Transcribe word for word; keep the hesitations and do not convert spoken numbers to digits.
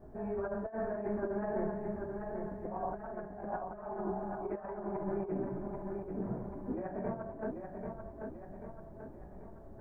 والتزم بسنته وأطاعته إلى يوم الدين.